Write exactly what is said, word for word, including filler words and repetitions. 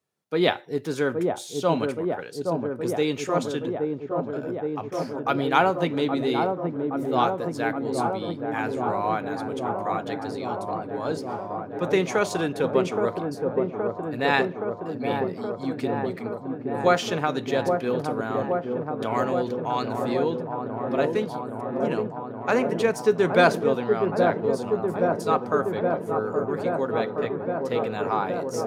But yeah, it deserved yeah, so it much deserved, more yeah, criticism because yeah, they entrusted. Yeah, they entrusted uh, I mean, I don't think maybe they thought that Zach Wilson would be as raw and as much of a project as he ultimately was, but they entrusted into a bunch of rookies, and that I mean, you can you can question how the Jets built around Darnold on the field, but I think you know I think the Jets did their best building around Zach Wilson on the field. It's not perfect, but for a rookie quarterback pick taken that high, it's